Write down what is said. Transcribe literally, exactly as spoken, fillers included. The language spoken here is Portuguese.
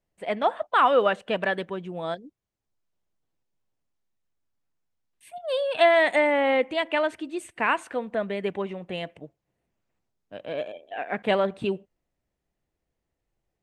É normal, eu acho, quebrar depois de um ano. Sim, é, é, tem aquelas que descascam também depois de um tempo. É, é, aquela que o